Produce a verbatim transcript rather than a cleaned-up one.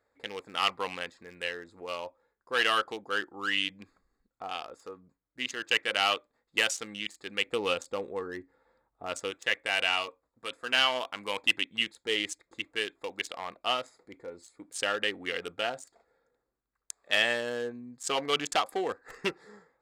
and with an honorable mention in there as well. Great article, great read. Uh, so be sure to check that out. Yes, some Utes did make the list, don't worry. Uh, so check that out. But for now, I'm going to keep it Utes-based, keep it focused on us, because Hoop Saturday, we are the best. And so I'm going to do top four.